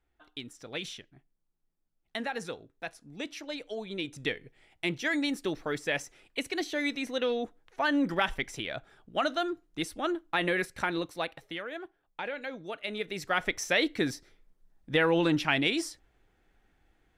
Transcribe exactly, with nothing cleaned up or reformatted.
installation. And that is all. That's literally all you need to do. And during the install process, it's going to show you these little fun graphics here. One of them, this one, I noticed kind of looks like Ethereum. I don't know what any of these graphics say because they're all in Chinese.